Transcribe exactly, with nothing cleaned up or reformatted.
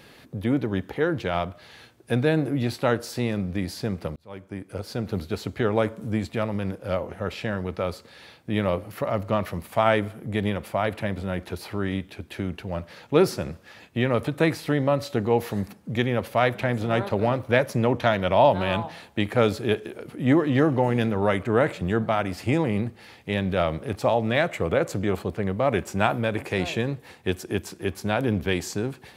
do the repair job, and then you start seeing these symptoms, like the uh, symptoms disappear, like these gentlemen uh, are sharing with us. You know, I've gone from five, getting up five times a night to three, to two, to one. Listen, you know, if it takes three months to go from getting up five times a night to one, that's no time at all, no. man, because it, you're, you're going in the right direction. Your body's healing, and um, it's all natural. That's a beautiful thing about it. It's not medication. Right. It's, it's, it's not invasive.